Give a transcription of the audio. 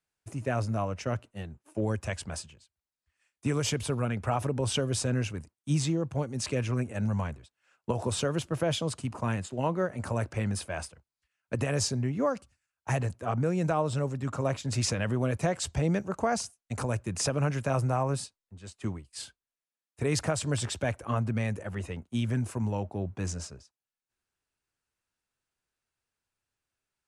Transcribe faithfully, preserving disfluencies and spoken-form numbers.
fifty thousand dollars truck in four text messages. Dealerships are running profitable service centers with easier appointment scheduling and reminders. Local service professionals keep clients longer and collect payments faster. A dentist in New York had a million dollars in overdue collections. He sent everyone a text payment request and collected seven hundred thousand dollars in just two weeks. Today's customers expect on-demand everything, even from local businesses.